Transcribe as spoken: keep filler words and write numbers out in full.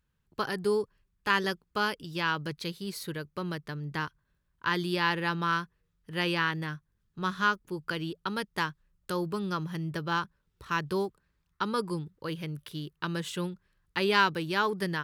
ꯑꯗꯨ ꯇꯥꯂꯛꯄ ꯌꯥꯕ ꯆꯍꯤ ꯁꯨꯔꯛꯄ ꯃꯇꯝꯗ ꯑꯥꯂꯤꯌꯥ ꯔꯥꯃꯥ ꯔꯥꯌꯥꯅ ꯃꯍꯥꯛꯄꯨ ꯀꯔꯤ ꯑꯃꯇ ꯇꯧꯕ ꯉꯝꯍꯟꯗꯕ ꯐꯥꯗꯣꯛ ꯑꯃꯒꯨꯝ ꯑꯣꯏꯍꯟꯈꯤ ꯑꯃꯁꯨꯡ ꯑꯌꯥꯕ ꯌꯥꯎꯗꯅ